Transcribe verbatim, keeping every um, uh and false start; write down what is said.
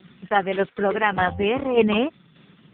de los programas de R N E,